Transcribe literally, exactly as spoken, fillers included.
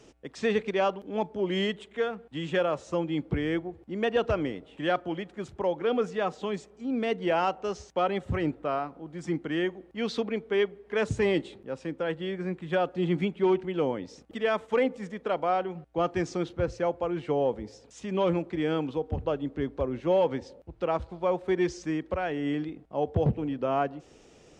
é que seja criada uma política de geração de emprego imediatamente. Criar políticas, programas e ações imediatas para enfrentar o desemprego e o subemprego crescente. E as centrais dizem que já atingem vinte e oito milhões. Criar frentes de trabalho com atenção especial para os jovens. Se nós não criamos oportunidade de emprego para os jovens, o tráfico vai oferecer para ele a oportunidade